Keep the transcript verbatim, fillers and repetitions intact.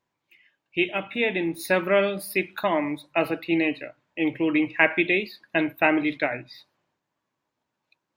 He appeared in several sitcoms as a teenager, including "Happy Days" and "Family Ties".